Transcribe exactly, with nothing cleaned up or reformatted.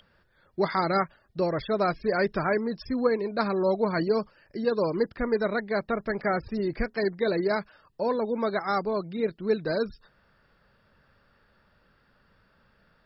waxaana doorashadaasi ay tahay mid si weyn indhaha loogu hayo iyadoo mid ka mida ragga tartankaasi ka qaybgelaya oo lagu magacaabo Geert Wilders